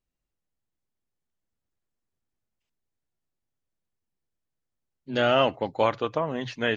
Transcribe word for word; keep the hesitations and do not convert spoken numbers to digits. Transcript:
Não, concordo totalmente, né?